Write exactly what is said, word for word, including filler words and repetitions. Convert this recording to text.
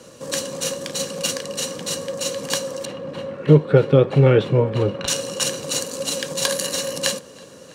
Look at that nice movement.